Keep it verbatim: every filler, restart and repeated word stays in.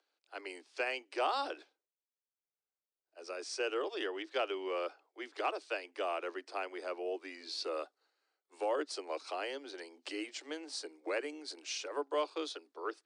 I mean, thank God. As I said earlier, we've got to uh, we've got to thank God every time we have all these uh, Varts and L'chaims and engagements and weddings and Shever Brachos and birth